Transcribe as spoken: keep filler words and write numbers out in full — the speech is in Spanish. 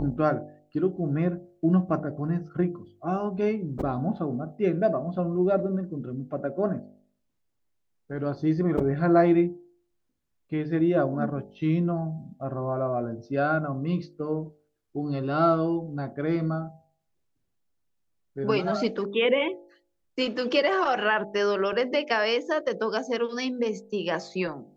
puntual. Quiero comer unos patacones ricos. Ah, ok, vamos a una tienda, vamos a un lugar donde encontremos patacones. Pero así, si me lo deja al aire, ¿qué sería? Un arroz chino, arroz a la valenciana, un mixto, un helado, una crema. Pero Bueno, nada, si tú quieres, si tú quieres ahorrarte dolores de cabeza, te toca hacer una investigación.